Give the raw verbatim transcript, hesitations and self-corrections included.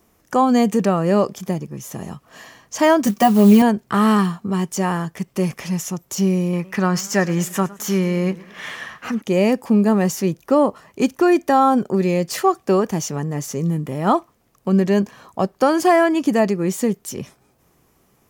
꺼내들어요. 기다리고 있어요. 사연 듣다 보면 아 맞아 그때 그랬었지 그런 시절이 있었지 함께 공감할 수 있고 잊고 있던 우리의 추억도 다시 만날 수 있는데요. 오늘은 어떤 사연이 기다리고 있을지